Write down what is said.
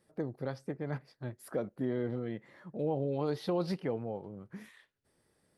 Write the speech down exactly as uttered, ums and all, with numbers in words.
でも暮らしていけないじゃないですかっていうふうに、おお正直思う。うん